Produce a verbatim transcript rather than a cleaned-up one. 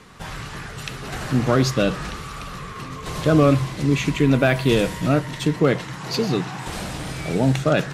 Embrace that. Come on, let me shoot you in the back here. Not too quick. This is a, a long fight.